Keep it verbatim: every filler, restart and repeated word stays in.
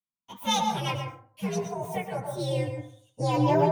It's kind of coming full circle to, you know, knowing